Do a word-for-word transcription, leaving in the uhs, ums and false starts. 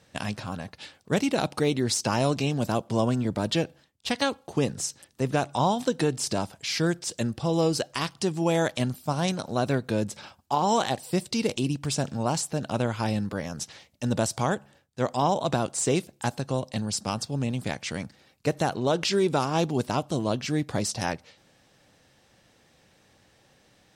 Iconic. Ready to upgrade your style game without blowing your budget? Check out Quince. They've got all the good stuff, shirts and polos, activewear, and fine leather goods, all at fifty to eighty percent less than other high-end brands. And the best part? They're all about safe, ethical, and responsible manufacturing. Get that luxury vibe without the luxury price tag.